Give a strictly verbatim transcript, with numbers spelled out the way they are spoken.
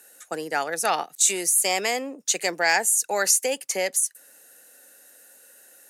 twenty dollars off. Choose salmon, chicken breasts, or steak tips